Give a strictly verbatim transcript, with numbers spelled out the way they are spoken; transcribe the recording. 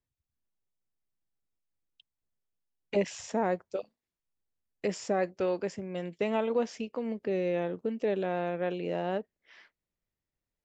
Exacto, exacto, que se inventen algo así como que algo entre la realidad